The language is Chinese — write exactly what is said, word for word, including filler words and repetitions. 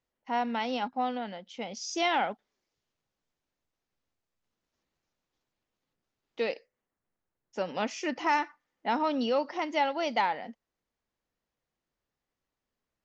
他满眼慌乱的劝仙儿，对，怎么是他？然后你又看见了魏大人，